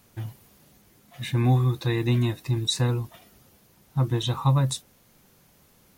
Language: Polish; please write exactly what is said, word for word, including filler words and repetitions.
że mówił to jedynie w tym celu, aby zachować